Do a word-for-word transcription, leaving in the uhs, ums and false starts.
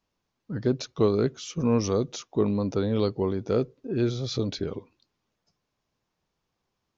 Aquests còdecs són usats quan mantenir la qualitat és essencial.